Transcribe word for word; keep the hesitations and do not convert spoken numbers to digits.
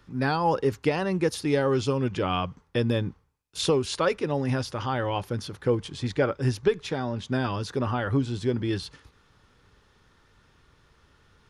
Now, if Gannon gets the Arizona job, and then so Steichen only has to hire offensive coaches. He's got a, his big challenge now is going to hire who's is going to be his